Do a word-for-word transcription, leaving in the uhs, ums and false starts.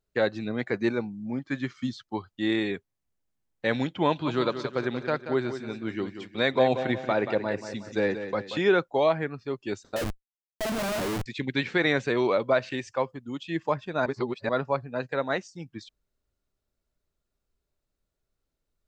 que a dinâmica dele é muito difícil, porque é muito amplo o jogo, dá pra você fazer muita coisa assim dentro do jogo. Tipo, não é igual um Free Fire que é mais simples, é tipo, atira, corre, não sei o que, sabe? Aí eu senti muita diferença, eu baixei esse Call of Duty e Fortnite, eu gostei mais do Fortnite que era mais simples.